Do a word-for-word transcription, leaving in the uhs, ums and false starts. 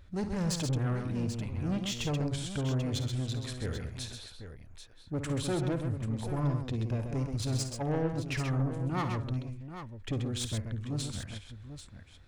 They passed a merry evening, each telling stories of his experiences, which were so different in quality that they possessed all the charm of novelty to the respective listeners.